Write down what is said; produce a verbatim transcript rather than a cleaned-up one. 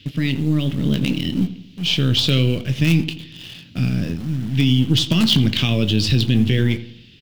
different world we're living in? Sure. So I think uh, the response from the colleges has been very